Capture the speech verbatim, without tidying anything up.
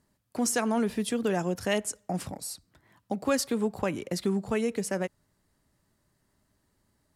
concernant le futur de la retraite en France. En quoi est-ce que vous croyez ? Est-ce que vous croyez que ça va